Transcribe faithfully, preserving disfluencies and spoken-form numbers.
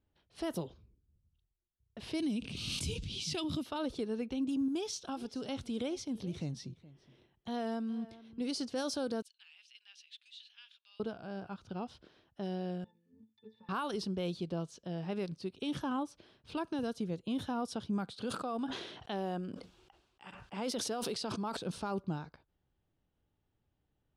Vettel. Vind ik typisch zo'n gevalletje dat ik denk, die mist af en toe echt die race-intelligentie. Um, nu is het wel zo dat... Nou, hij heeft inderdaad excuses aangeboden uh, achteraf. Uh, het verhaal is een beetje dat uh, hij werd natuurlijk ingehaald. Vlak nadat hij werd ingehaald zag hij Max terugkomen. Um, hij zegt zelf, ik zag Max een fout maken.